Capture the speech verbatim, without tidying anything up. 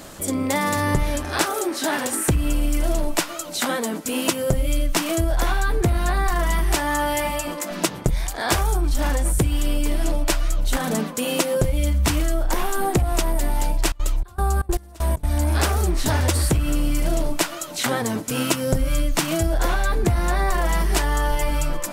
Tonight, I'm tryna see you, tryna be with you all night. I'm tryna see you, tryna be with you all night. All night. I'm tryna see you, tryna be with you all night.